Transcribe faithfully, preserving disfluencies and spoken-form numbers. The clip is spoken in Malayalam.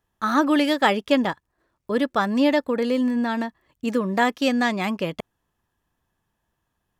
ആ ഗുളിക കഴിക്കണ്ട. ഒരു പന്നിയുടെ കുടലിൽ നിന്നാണ് ഇത് ഉണ്ടാക്കിയെന്നാ ഞാൻ കേട്ടെ.